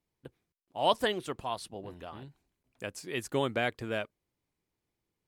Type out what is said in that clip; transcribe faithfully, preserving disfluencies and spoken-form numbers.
All things are possible with mm-hmm. God. That's it's going back to that